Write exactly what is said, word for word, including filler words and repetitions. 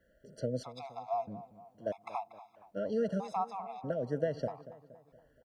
从从从来，呃，因为他，那我就在想，